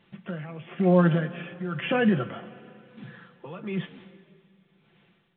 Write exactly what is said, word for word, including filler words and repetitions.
the House floor that you're excited about? Well, let me